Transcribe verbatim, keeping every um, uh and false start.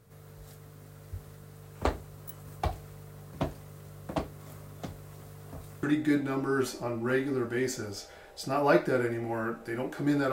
Pretty good numbers on regular basis. It's not like that anymore. They don't come in that